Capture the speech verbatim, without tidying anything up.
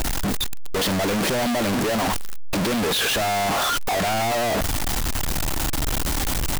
pues en Valencia van valenciano, ¿entiendes? O sea, habrá